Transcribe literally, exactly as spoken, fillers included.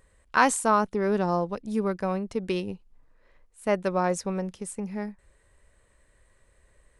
"I saw through it all what you were going to be," said the wise woman, kissing her.